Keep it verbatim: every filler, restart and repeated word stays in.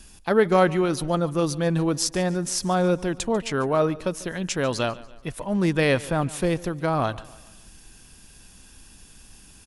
I regard you as one of those men who would stand and smile at their torture while he cuts their entrails out. If only they have found faith or God.